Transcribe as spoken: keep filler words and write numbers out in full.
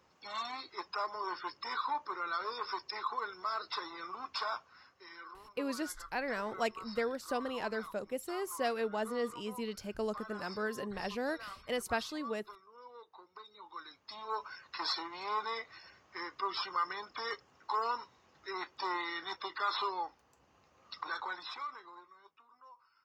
y estamos de festejo, pero a la vez de festejo en marcha y en lucha. It was just, I don't know, like there were so many other focuses, so it wasn't as easy to take a look at the numbers and measure, and especially with que se viene eh, próximamente con este, en este caso la coalición, el gobierno de turno.